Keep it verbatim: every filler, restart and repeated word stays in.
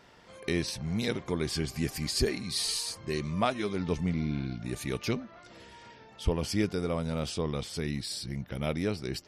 Es miércoles, es dieciséis de mayo del dos mil dieciocho. Son las siete de la mañana, son las seis en Canarias de este